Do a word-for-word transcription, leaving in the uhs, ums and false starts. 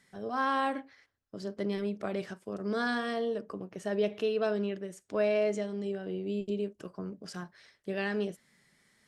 graduar, o sea, tenía mi pareja formal, como que sabía qué iba a venir después, ya dónde iba a vivir, y, o, como- o sea, llegar a mi